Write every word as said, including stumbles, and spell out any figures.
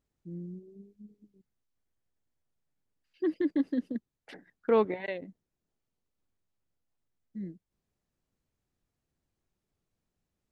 음, 그러게. 음.